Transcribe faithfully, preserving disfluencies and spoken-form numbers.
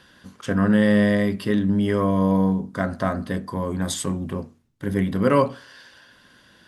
Cioè non è che è il mio cantante, ecco, in assoluto preferito, però